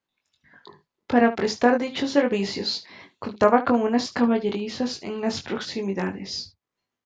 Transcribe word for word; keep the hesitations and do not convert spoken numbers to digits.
Para prestar dichos servicios, contaba con unas caballerizas en las proximidades.